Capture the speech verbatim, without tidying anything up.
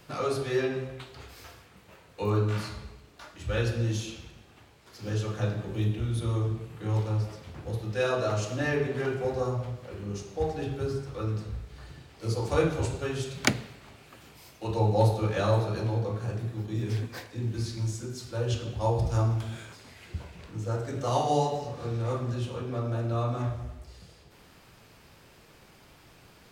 auswählen und ich weiß nicht, zu welcher Kategorie du so gehört hast. Warst du der, der schnell gewählt wurde, weil du sportlich bist und das Erfolg verspricht? Oder warst du eher so in der Kategorie, die ein bisschen Sitzfleisch gebraucht haben? Es hat gedauert und hoffentlich irgendwann mein Name.